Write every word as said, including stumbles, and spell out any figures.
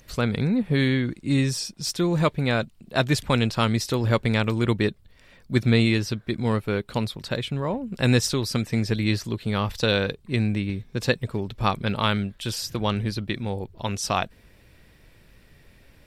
Fleming, who is still helping out, at this point in time, he's still helping out a little bit with me as a bit more of a consultation role. And there's still some things that he is looking after in the, the technical department. I'm just the one who's a bit more on site.